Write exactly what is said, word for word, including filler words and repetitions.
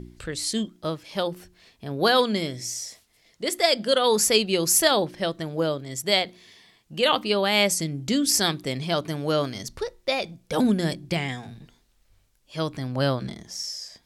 pursuit of health and wellness. This that good old save yourself health and wellness. That get off your ass and do something health and wellness. Put that donut down health and wellness.